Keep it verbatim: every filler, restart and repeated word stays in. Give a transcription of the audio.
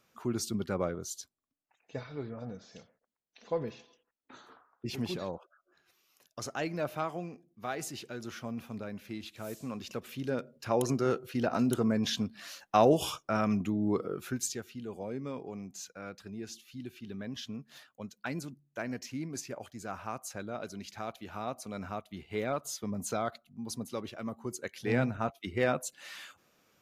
Cool, dass du mit dabei bist. Ja, hallo Johannes. Ja. Ich freue mich. Ich mich gut. auch. Aus eigener Erfahrung weiß ich also schon von deinen Fähigkeiten und ich glaube, viele Tausende, viele andere Menschen auch. Ähm, du äh, füllst ja viele Räume und äh, trainierst viele, viele Menschen. Und ein so deiner Themen ist ja auch dieser Heartseller, also nicht hart wie hart, sondern hart wie Herz. Wenn man es sagt, muss man es, glaube ich, einmal kurz erklären, mhm. hart wie Herz.